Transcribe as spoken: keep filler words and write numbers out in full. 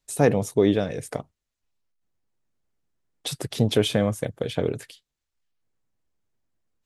スタイルもすごいいいじゃないですか。ちょっと緊張しちゃいます、やっぱり喋るとき。